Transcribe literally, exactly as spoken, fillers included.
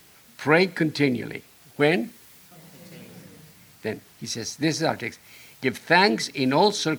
Pray continually. When? Then he says, this is our text. Give thanks in all circumstances.